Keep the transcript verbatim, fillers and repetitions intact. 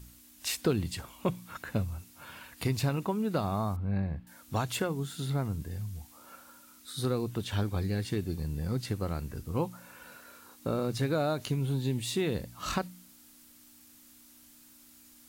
치 떨리죠. 그야말로. 괜찮을 겁니다. 네. 마취하고 수술하는데요. 뭐. 수술하고 또 잘 관리하셔야 되겠네요. 재발 안 되도록. 어, 제가 김순심 씨 핫